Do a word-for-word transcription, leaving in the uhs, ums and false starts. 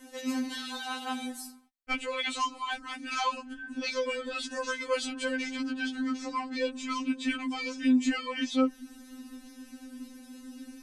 And join us online right now. Legal Analyst, former U S Attorney to the District of Columbia, Joe DeGenevieve in Joe.